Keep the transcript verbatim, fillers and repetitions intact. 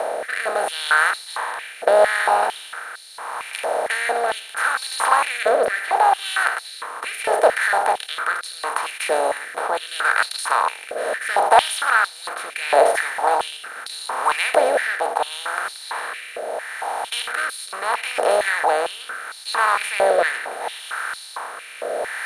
Nothing in your way, you know what I'm saying?